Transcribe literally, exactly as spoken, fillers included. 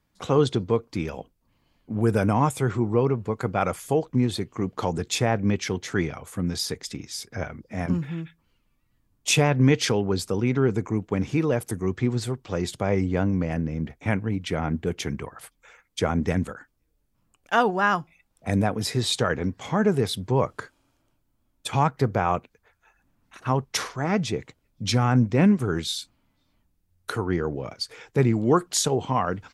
closed a book deal with an author who wrote a book about a folk music group called the Chad Mitchell Trio from the sixties. Um, and mm-hmm. Chad Mitchell was the leader of the group. When he left the group, he was replaced by a young man named Henry John Duchendorf, John Denver. Oh, wow. And that was his start. And part of this book talked about how tragic John Denver's career was, that he worked so hard